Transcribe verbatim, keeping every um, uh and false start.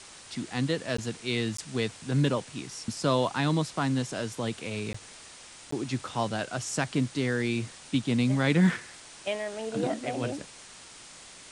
to end it as it is with the middle piece. So I almost find this as like a, what would you call that? A secondary beginning writer? Intermediate, maybe? What is it?